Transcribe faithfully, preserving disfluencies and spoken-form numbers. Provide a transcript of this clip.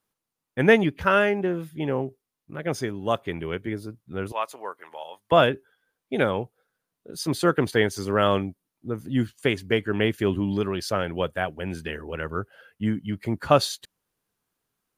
And then you kind of, you know, I'm not going to say luck into it because it, there's lots of work involved, but, you know, some circumstances around the, you face Baker Mayfield, who literally signed what that Wednesday or whatever. You, you concussed